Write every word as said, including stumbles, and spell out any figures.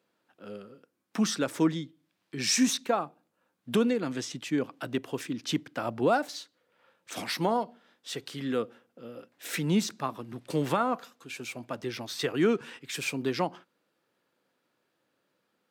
euh, pousse la folie jusqu'à donner l'investiture à des profils type Taha Bouafs, franchement, c'est qu'ils euh, finissent par nous convaincre que ce ne sont pas des gens sérieux et que ce sont des gens